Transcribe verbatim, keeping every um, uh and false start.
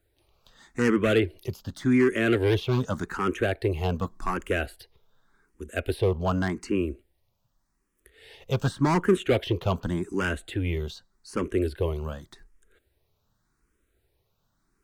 Hey everybody, it's the two-year anniversary of the Contracting Handbook podcast with episode one nineteen. If a small construction company lasts two years, something is going right.